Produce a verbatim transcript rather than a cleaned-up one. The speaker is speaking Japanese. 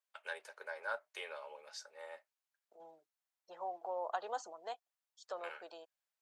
なりたくないなっていうのは思いましたね。うん、日本語ありますもんね。人のふり